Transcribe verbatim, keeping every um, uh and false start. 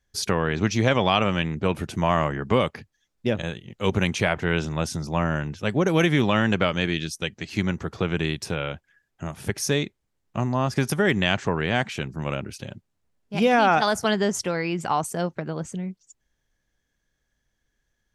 stories, which you have a lot of them in Build for Tomorrow, your book. Yeah. Uh, opening chapters and lessons learned. Like, what what have you learned about maybe just like the human proclivity to, I don't know, fixate on loss? Because it's a very natural reaction from what I understand. Yeah. yeah. Can you tell us one of those stories also for the listeners?